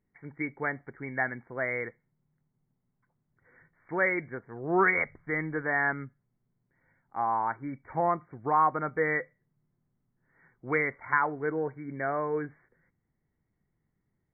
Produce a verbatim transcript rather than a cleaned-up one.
sequence between them and Slade. Slade just rips into them. Uh, he taunts Robin a bit with how little he knows.